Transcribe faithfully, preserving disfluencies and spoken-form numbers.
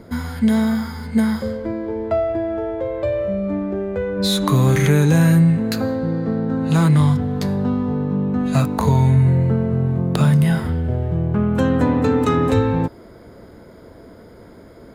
na, na. Scorre lento la notte, la compagna.